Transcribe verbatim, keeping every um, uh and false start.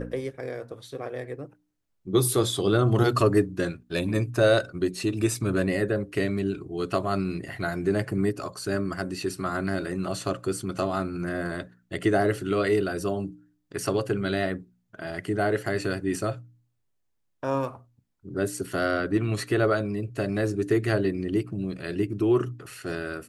اي حاجه تفاصيل عليها كده؟ بص، هو الشغلانة مرهقة جدا لأن أنت بتشيل جسم بني آدم كامل. وطبعا إحنا عندنا كمية أقسام محدش يسمع عنها، لأن أشهر قسم طبعا آه، أكيد عارف اللي هو إيه، العظام، إصابات الملاعب. آه، أكيد عارف حاجة شبه دي، صح؟ اه. بس فدي المشكلة بقى، إن أنت الناس بتجهل إن ليك م... ليك دور في